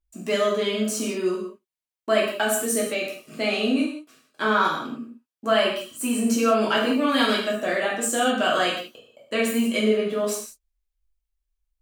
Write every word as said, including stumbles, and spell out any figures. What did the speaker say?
building to, like, a specific thing. Um, like, season two, I'm, I think we're only on, like, the third episode, but, like, there's these individual